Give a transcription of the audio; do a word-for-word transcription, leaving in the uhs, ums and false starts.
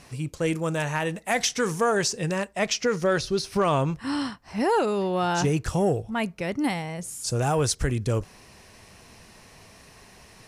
He played one that had an extra verse, and that extra verse was from who? J. Cole. My goodness. So that was pretty dope.